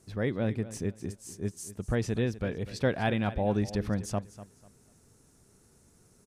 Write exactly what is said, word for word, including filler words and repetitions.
right? Like it's it's it's it's the price it is. But if you start adding up all these different sub